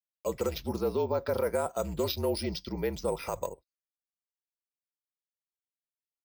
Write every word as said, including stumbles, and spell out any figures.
El transbordador va carregar amb dos nous instruments del Hubble.